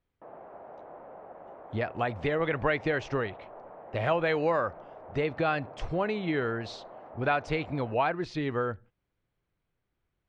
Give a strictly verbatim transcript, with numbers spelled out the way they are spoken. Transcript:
Yeah, like they were going to break their streak. The hell they were. They've gone twenty years without taking a wide receiver